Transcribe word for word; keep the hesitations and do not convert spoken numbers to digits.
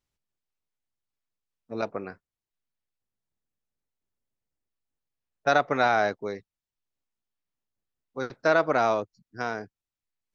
अलापना तड़प रहा है कोई, कोई तड़प रहा हो। हाँ,